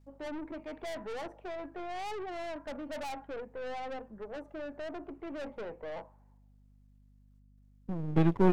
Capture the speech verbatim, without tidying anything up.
तुम क्रिकेट क्या रोज खेलते हो या कभी कभार खेलते हो? अगर रोज खेलते हो तो कितनी देर खेलते हो? बिल्कुल